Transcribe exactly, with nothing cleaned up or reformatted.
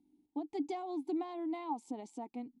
"What the devil's the matter now?" said a second.